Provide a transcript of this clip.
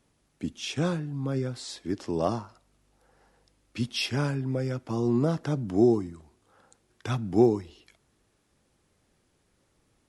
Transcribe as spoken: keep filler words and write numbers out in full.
Печаль моя светла, печаль моя полна тобою, тобой.